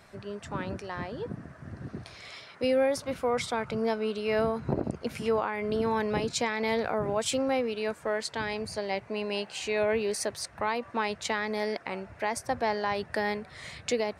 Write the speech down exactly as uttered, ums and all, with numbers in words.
Joined live. Viewers, before starting the video, if you are new on my channel or watching my video first time, so let me make sure you subscribe my channel and press the bell icon to get